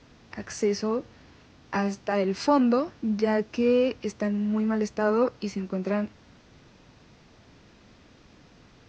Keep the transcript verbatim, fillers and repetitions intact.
acceso hasta el fondo, ya que están en muy mal estado y se encuentran